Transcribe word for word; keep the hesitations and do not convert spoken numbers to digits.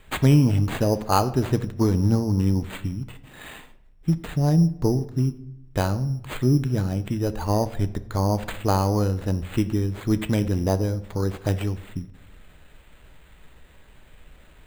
cleaning himself out as if it were no new feat, he climbed boldly down through the ivy that half hid the carved flowers and figures which made a ladder for his agile feet.